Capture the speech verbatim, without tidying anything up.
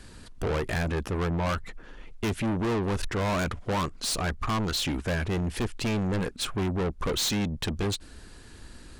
Boy added the remark, "If you will withdraw at once, I promise you that in fifteen minutes we will proceed to business."